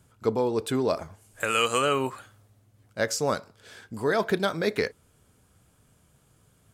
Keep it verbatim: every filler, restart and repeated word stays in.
Gabolatula. Hello, hello. Excellent. Grail could not make it.